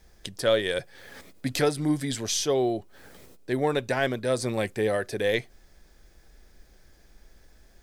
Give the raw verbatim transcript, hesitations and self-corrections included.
I can tell you, because movies were so, they weren't a dime a dozen like they are today.